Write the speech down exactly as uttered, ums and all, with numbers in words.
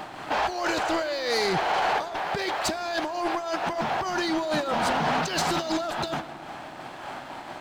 Four to three. A big-time home run for Bernie Williams. Just to the left of